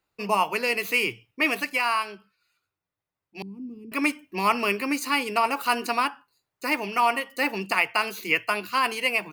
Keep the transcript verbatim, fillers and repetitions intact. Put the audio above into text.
บอกไว้เลยน่ะสิ ไม่เหมือนสักอย่าง หมอนเหมือนก็ไม่ หมอนเหมือนก็ไม่ใช่ นอนแล้วคันชะมัด จะให้ผมนอนได้ จะให้ผมจ่ายตังค์ เสียตังค่านี้ได้ไง ผม